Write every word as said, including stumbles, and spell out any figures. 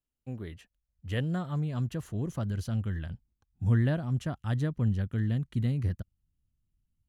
language, जेन्ना आमी आमच्या फोर फादर्सांकडल्यान, म्हणल्यार आमच्या आज्या पणज्या कडल्यान कितेंय घेतात